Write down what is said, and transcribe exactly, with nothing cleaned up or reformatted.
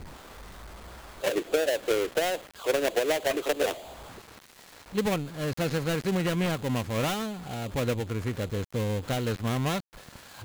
Καλησπέρα σε εσάς, χρόνια πολλά, καλή χρονιά. Λοιπόν, ε, σας ευχαριστούμε για μία ακόμα φορά που ανταποκριθήκατε στο κάλεσμά μας.